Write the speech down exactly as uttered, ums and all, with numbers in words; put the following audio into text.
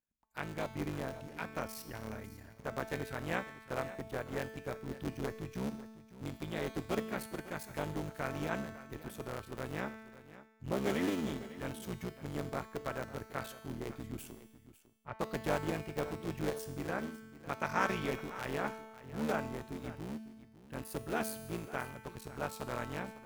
anggap dirinya di atas yang lainnya. Kita baca misalnya dalam Kejadian tiga puluh tujuh ayat tujuh, mimpinya yaitu berkas-berkas gandum kalian, yaitu saudara-saudaranya, mengelilingi dan sujud menyembah kepada berkasku, yaitu Yusuf. Atau Kejadian tiga puluh tujuh ayat sembilan, matahari yaitu ayah, bulan yaitu ibu, dan sebelas bintang atau kesebelas saudaranya